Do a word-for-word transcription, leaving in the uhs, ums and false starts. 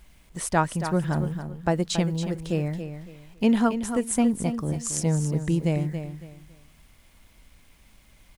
The stockings were hung by the chimney with care, in hopes that Saint Nicholas soon would be there.